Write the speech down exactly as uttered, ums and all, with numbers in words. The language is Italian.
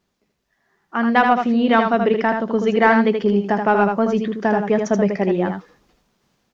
Andava a finire a un fabbricato così grande che gli tappava quasi tutta la piazza Beccaria.